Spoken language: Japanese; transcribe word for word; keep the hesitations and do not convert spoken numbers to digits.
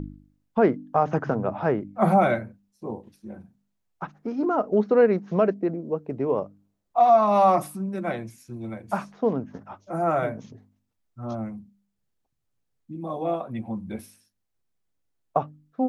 はい。あ、サクさんが。はい。あ、はい。そうですね。あ、今、オーストラリアに住まれてるわけでは、ああ、住んでないです。住んでないであ、す。そうなんですね。あ、そうはい。なんですね。はい。今は日本です。あ、そう